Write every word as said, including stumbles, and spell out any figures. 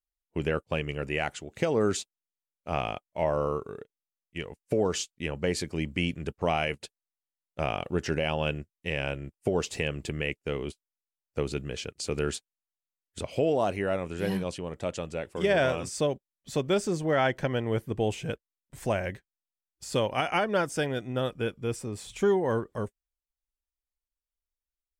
who they're claiming are the actual killers, uh, are, you know, forced, you know, basically beat and deprived uh, Richard Allen and forced him to make those those admissions. So there's there's a whole lot here. I don't know if there's yeah. anything else you want to touch on, Zach. Before yeah. we move on. So so this is where I come in with the bullshit flag. So I, I'm not saying that none, that this is true or or